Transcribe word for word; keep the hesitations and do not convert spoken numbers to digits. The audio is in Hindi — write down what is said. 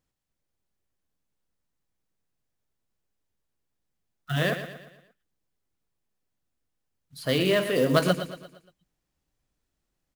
है सही है फिर मतलब।